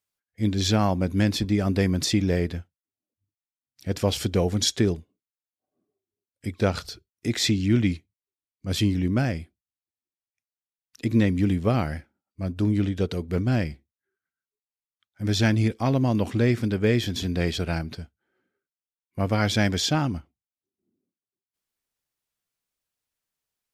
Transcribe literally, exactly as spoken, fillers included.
in de zaal met mensen die aan dementie leden. Het was verdovend stil. Ik dacht, ik zie jullie, maar zien jullie mij? Ik neem jullie waar, maar doen jullie dat ook bij mij? En we zijn hier allemaal nog levende wezens in deze ruimte. Maar waar zijn we samen?